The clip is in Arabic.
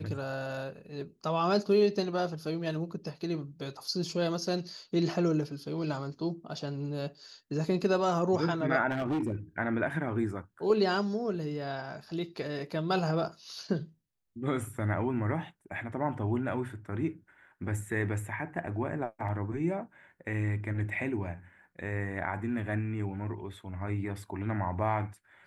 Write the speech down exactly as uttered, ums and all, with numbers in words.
فكرة. طب عملتوا ايه تاني بقى في الفيوم؟ يعني ممكن تحكي لي بتفصيل شوية مثلا ايه الحلو اللي في الفيوم اللي عملتوه، عشان اذا كان كده بقى هروح بص، انا انا بقى. انا هغيظك، انا من الاخر هغيظك. قول يا عم قول، هي خليك كملها بقى. بص، انا اول ما رحت احنا طبعا طولنا قوي في الطريق، بس بس حتى اجواء العربيه آه، كانت حلوه. آه، قاعدين نغني ونرقص ونهيص كلنا مع بعض.